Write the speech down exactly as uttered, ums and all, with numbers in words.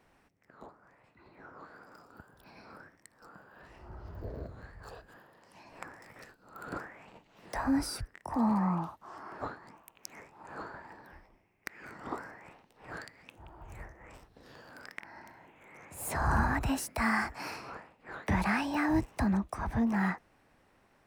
確かそうでした。ブライアウッドのコブが